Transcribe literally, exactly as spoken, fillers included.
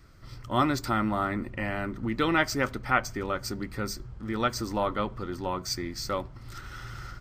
on this timeline, and we don't actually have to patch the Alexa because the Alexa's log output is log C. So